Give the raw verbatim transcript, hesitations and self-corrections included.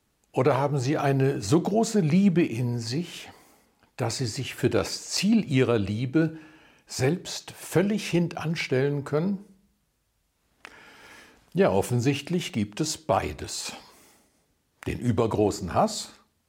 Oder haben Sie eine so große Liebe in sich, dass Sie sich für das Ziel Ihrer Liebe selbst völlig hintanstellen können? Ja, offensichtlich gibt es beides. Den übergroßen Hass